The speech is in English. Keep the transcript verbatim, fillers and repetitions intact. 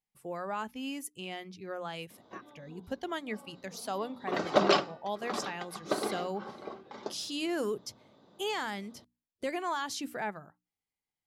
before Rothy's and your life after. You put them on your feet. They're so incredibly comfortable. All their styles are so cute, and they're going to last you forever.